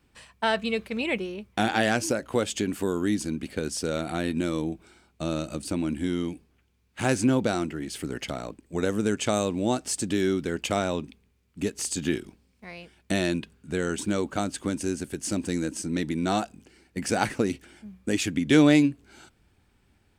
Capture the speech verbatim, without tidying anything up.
of, you know, community. I, I asked that question for a reason because uh, I know uh, of someone who has no boundaries for their child. Whatever their child wants to do, their child gets to do. Right. And there's no consequences if it's something that's maybe not exactly they should be doing.